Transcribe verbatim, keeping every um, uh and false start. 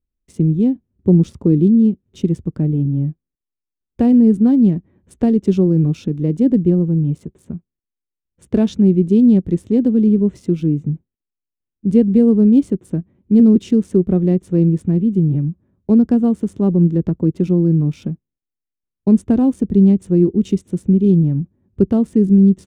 в семье, по мужской линии, через поколение. Тайные знания стали тяжелой ношей для деда Белого Месяца. Страшные видения преследовали его всю жизнь. Дед Белого Месяца не научился управлять своим ясновидением, он оказался слабым для такой тяжелой ноши. Он старался принять свою участь со смирением, пытался изменить